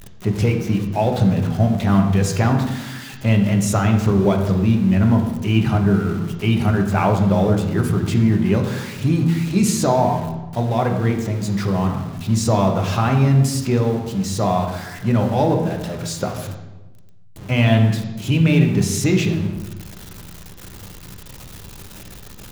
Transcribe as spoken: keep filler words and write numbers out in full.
to take the ultimate hometown discount and, and sign for what, the league minimum of eight hundred thousand dollars a year for a two-year deal. He, he saw a lot of great things in Toronto. He saw the high-end skill. He saw, you know, all of that type of stuff. And he made a decision